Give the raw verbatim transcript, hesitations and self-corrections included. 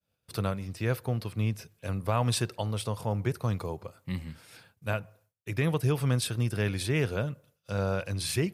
of er nou een E T F komt of niet. En waarom is dit anders dan gewoon Bitcoin kopen? Mm-hmm. Nou, ik denk wat heel veel mensen zich niet realiseren, uh, en zeker